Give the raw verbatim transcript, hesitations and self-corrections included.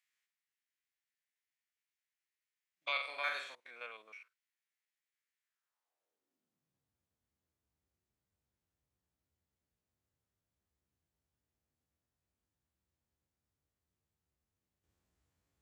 Baklava da çok güzel olur.